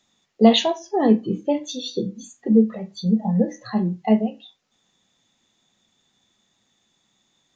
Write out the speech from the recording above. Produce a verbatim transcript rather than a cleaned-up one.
La chanson a été certifiée disque de platine en Australie avec '.